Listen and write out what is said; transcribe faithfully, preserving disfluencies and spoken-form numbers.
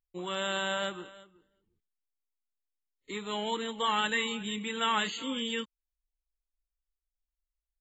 إذ عرض عليه بالعشي